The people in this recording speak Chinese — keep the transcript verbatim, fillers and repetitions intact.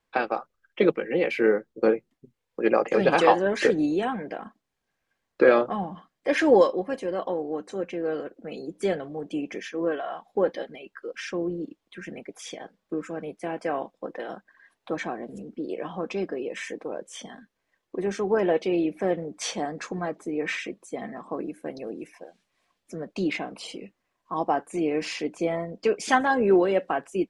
看法，这个本身也是一个我觉得聊天，我觉得还好。你觉得是一样的？对啊。哦，但是我我会觉得，哦，我做这个每一件的目的只是为了获得那个收益，就是那个钱。比如说你家教获得多少人民币，然后这个也是多少钱，我就是为了这一份钱出卖自己的时间，然后一分又一分这么递上去。然后把自己的时间，就相当于我也把自己